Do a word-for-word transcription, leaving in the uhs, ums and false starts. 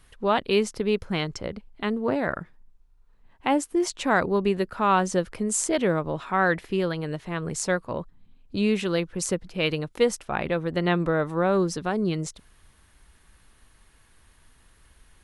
what is to be planted and where. As this chart will be the cause of considerable hard feeling in the family circle, usually precipitating a fistfight over the number of rows of onions